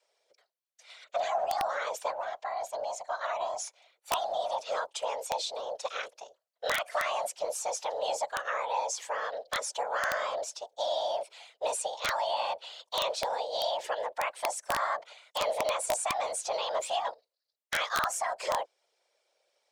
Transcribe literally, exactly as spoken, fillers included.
They realized that rappers and musical artists, they needed help transitioning to acting. My clients consist of musical artists from Busta Rhymes to Eve, Missy Elliott, Angela Yee from The Breakfast Club, and Vanessa Simmons, to name a few. I also coach